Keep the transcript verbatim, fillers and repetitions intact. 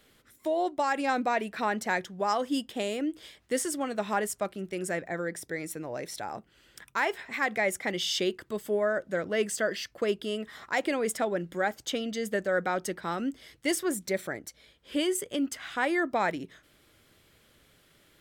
full body-on-body contact while he came. This is one of the hottest fucking things I've ever experienced in the lifestyle. I've had guys kind of shake before, their legs start sh- quaking. I can always tell when breath changes that they're about to come. This was different. His entire body